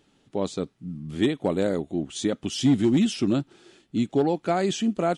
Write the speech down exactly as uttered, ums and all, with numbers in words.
possa ver qual é, se é possível isso, né? E colocar isso em prática.